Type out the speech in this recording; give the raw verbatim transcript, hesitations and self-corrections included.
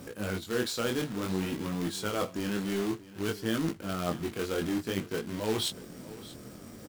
I was very excited when we when we set up the interview with him uh, because I do think that most